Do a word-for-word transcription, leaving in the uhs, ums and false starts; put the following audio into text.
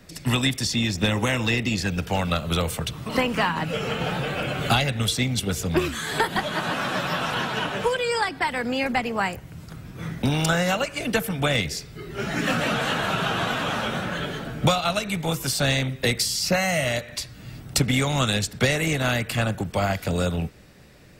Relieved to see is there were ladies in the porn that I was offered. Thank God. I had no scenes with them. Who do you like better, me or Betty White? Mm, I like you in different ways. Well, I like you both the same, except, to be honest, Betty and I kind of go back a little.